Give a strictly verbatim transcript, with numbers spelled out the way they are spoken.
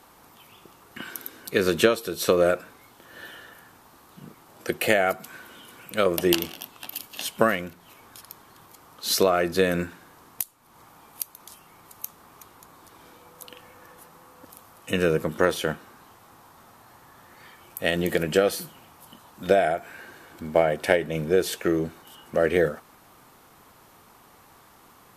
is adjusted so that the cap of the spring slides in into the compressor, and you can adjust that by tightening this screw right here.